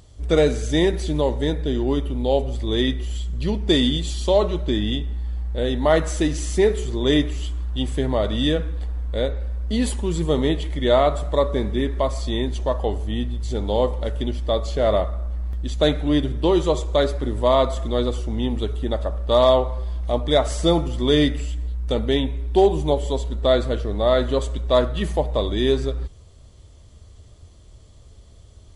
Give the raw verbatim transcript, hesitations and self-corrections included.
trezentos e noventa e oito novos leitos de U T I, só de U T I, é, e mais de seiscentos leitos de enfermaria, é, exclusivamente criados para atender pacientes com a covid dezenove aqui no estado do Ceará. Está incluído dois hospitais privados que nós assumimos aqui na capital, a ampliação dos leitos também em todos os nossos hospitais regionais e hospitais de Fortaleza.